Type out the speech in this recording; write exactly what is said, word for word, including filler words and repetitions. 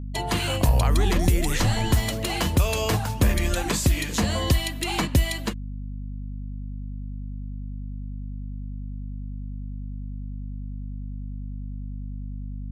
Oh, I really need it. Oh, baby, let me see it.